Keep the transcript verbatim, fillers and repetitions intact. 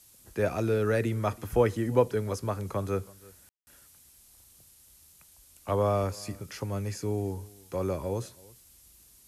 der alle ready macht, bevor ich hier überhaupt irgendwas machen konnte. Aber es sieht schon mal nicht so dolle aus.